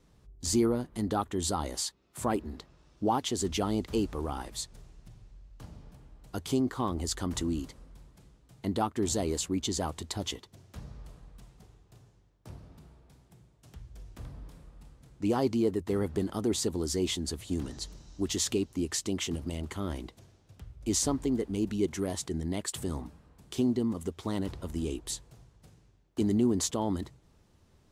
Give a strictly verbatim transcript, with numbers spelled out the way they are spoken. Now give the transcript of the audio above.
Zira and Doctor Zaius, frightened, watch as a giant ape arrives. A King Kong has come to eat, and Doctor Zaius reaches out to touch it. The idea that there have been other civilizations of humans, which escaped the extinction of mankind, is something that may be addressed in the next film, Kingdom of the Planet of the Apes. In the new installment,